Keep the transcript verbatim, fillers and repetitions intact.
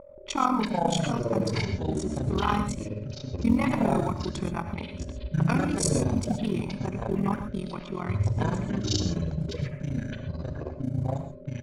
Charm shows variety. You never know what will turn up next. Only certainty being that it will not be what you are expecting.